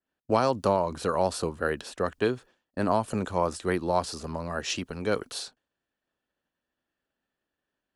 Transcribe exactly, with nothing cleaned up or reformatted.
Wild dogs are also very destructive and often cause great losses among our sheep and goats.